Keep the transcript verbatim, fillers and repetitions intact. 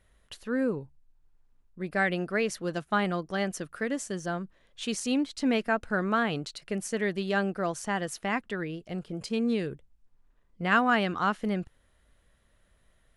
through. Regarding Grace with a final glance of criticism, she seemed to make up her mind to consider the young girl satisfactory and continued, "Now I am often imp-